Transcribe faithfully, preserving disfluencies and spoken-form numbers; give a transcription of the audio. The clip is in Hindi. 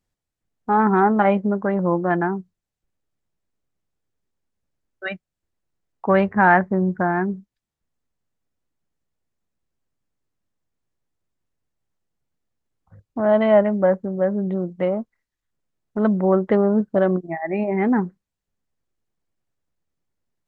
हाँ हाँ, लाइफ में कोई होगा ना। कोई कोई खास इंसान। अरे अरे, बस बस झूठे, मतलब बोलते हुए भी शर्म नहीं आ रही है है ना।